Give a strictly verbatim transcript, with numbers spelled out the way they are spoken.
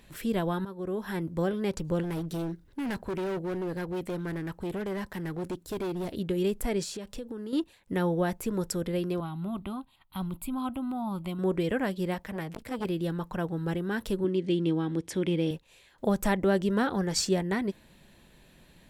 mũbira wa magũrũ, handball, netball na ingĩ. No na kũrĩ ũguo nĩ wega gwĩthemana na kwĩrorera kana gũthikĩrĩria indo iria itarĩ cia kĩguni na ũgwati mũtũrĩre-inĩ wa mũndũ, amu ti maũndũ mothe mũndũ eroragĩra kana thikagĩrĩria makoragwo marĩ ma kĩguni thĩinĩ wa mũtũrĩre. O ta andũ agima ona ciana